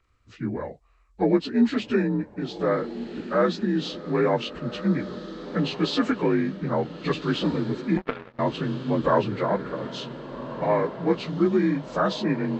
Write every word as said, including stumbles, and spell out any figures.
if you will. But what's interesting is that as these layoffs continue, and specifically, you know, just recently with eBay announcing one thousand job cuts, uh, what's really fascinating